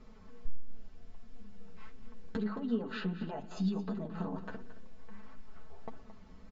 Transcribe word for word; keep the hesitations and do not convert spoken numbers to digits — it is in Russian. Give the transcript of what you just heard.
Прихуевший, блядь, ёбаный в рот.